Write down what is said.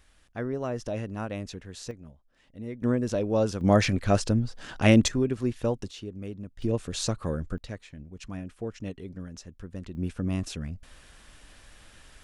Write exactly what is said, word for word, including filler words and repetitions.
I realized I had not answered her signal, and ignorant as I was of Martian customs, I intuitively felt that she had made an appeal for succor and protection, which my unfortunate ignorance had prevented me from answering.